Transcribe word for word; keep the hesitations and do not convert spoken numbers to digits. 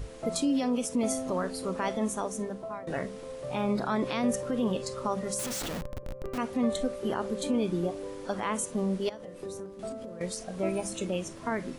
The two youngest Miss Thorpes were by themselves in the parlor, and on Anne's quitting it to call her sister, Catherine took the opportunity of asking the other for some particulars of their yesterday's party.